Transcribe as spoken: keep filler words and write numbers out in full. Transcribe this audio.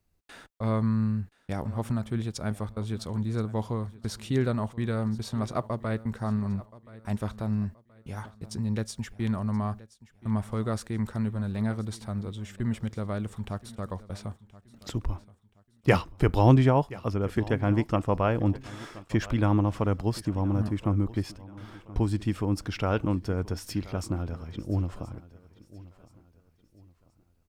Ähm, ja, und hoffen natürlich jetzt einfach, dass ich jetzt auch in dieser Woche bis Kiel dann auch wieder ein bisschen was abarbeiten kann und einfach dann, ja, jetzt in den letzten Spielen auch nochmal noch mal Vollgas geben kann über eine längere Distanz. Also ich fühle mich mittlerweile von Tag zu Tag auch besser. Super. Ja, wir brauchen dich auch. Also da führt ja kein Weg dran vorbei. Und vier Spiele haben wir noch vor der Brust. Die wollen wir natürlich noch möglichst positiv für uns gestalten und äh, das Ziel Klassenerhalt erreichen, ohne Frage.